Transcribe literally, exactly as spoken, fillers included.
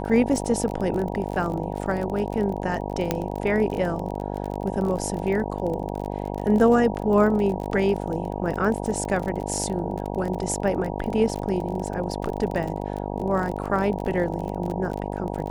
Grievous disappointment befell me, for I awakened that day very ill, with a most severe cold, and though I bore me bravely, my aunts discovered it soon, when, despite my piteous pleadings, I was put to bed, where I cried bitterly and would not be comforted.